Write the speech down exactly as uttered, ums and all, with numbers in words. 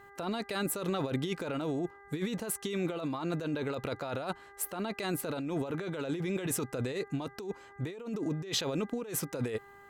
ಸ್ತನ ಕ್ಯಾನ್ಸರ್ನ ವರ್ಗೀಕರಣವು ವಿವಿಧ ಸ್ಕೀಮ್ಗಳ ಮಾನದಂಡಗಳ ಪ್ರಕಾರ ಸ್ತನ ಕ್ಯಾನ್ಸರ್ ಅನ್ನು ವರ್ಗಗಳಲ್ಲಿ ವಿಂಗಡಿಸುತ್ತದೆ ಮತ್ತು ಬೇರೊಂದು ಉದ್ದೇಶವನ್ನು ಪೂರೈಸುತ್ತದೆ.